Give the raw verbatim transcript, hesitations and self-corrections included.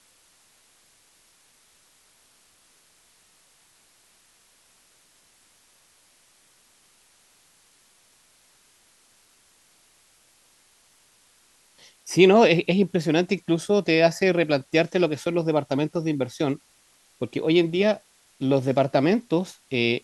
Sí, no, es, es impresionante, incluso te hace replantearte lo que son los departamentos de inversión, porque hoy en día los departamentos, eh,